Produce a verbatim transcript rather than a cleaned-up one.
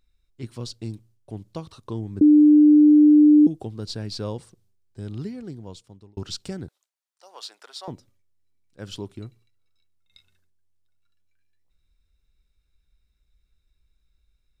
Ik was in contact gekomen met ook omdat zij zelf de leerling was van Dolores Cannon. Dat was interessant. Even een slokje hoor.